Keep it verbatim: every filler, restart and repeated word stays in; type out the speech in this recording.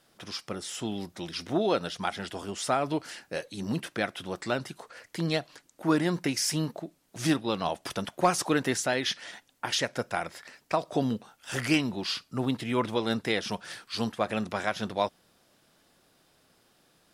para sul de Lisboa, nas margens do Rio Sado e muito perto do Atlântico, tinha quarenta e cinco vírgula nove, portanto quase quarenta e seis às sete da tarde. Tal como Reguengos, no interior do Alentejo, junto à grande barragem do Alto.